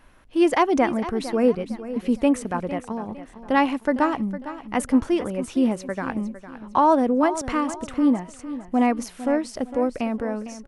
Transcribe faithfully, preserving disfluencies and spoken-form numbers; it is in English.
He is evidently persuaded, if he thinks about it at all, that I have forgotten, as completely as he has forgotten, all that once passed between us when I was first at Thorpe Ambrose,